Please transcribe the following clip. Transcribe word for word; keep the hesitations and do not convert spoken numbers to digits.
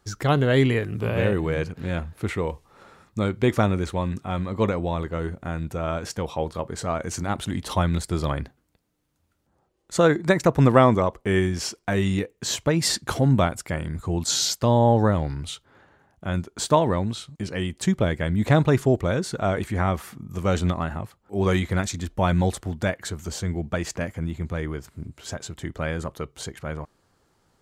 It's kind of alien, but very weird. Yeah, for sure. No, big fan of this one. Um, I got it a while ago, and uh, it still holds up. It's uh, it's an absolutely timeless design. So next up on the roundup is a space combat game called Star Realms. And Star Realms is a two-player game. You can play four players uh, if you have the version that I have. Although you can actually just buy multiple decks of the single base deck, and you can play with sets of two players up to six players.